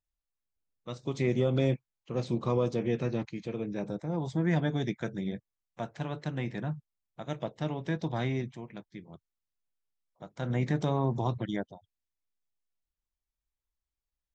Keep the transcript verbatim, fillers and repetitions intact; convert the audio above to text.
बस कुछ एरिया में थोड़ा सूखा हुआ जगह था जहाँ कीचड़ बन जाता था, उसमें भी हमें कोई दिक्कत नहीं है। पत्थर वत्थर नहीं थे ना। अगर पत्थर होते तो भाई चोट लगती बहुत। पत्थर नहीं थे तो बहुत बढ़िया था।